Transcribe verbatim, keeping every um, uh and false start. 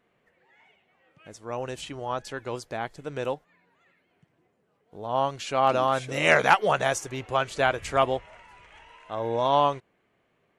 As Rowan, if she wants her, goes back to the middle. Long shot Good on shot. there. That one has to be punched out of trouble. A long